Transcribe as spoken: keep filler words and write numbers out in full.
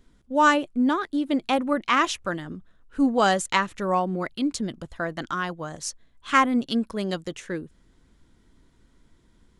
Why, not even Edward Ashburnham, who was, after all, more intimate with her than I was, had an inkling of the truth.